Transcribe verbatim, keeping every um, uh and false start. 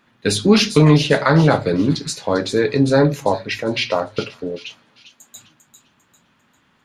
Das ursprüngliche Anglerrind ist heute in seinem Fortbestand stark bedroht.